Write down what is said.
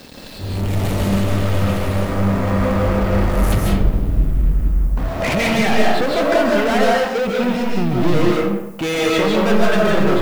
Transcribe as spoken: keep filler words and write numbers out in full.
Genial. Son dos cantidades X y Y que son verdaderamente